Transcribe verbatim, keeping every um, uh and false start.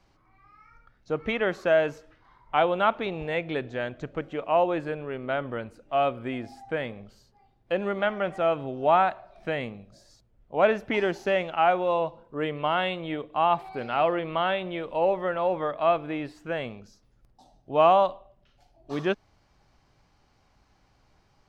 So Peter says, I will not be negligent to put you always in remembrance of these things. In remembrance of what things? What is Peter saying? I will remind you often. I'll remind you over and over of these things. Well, we just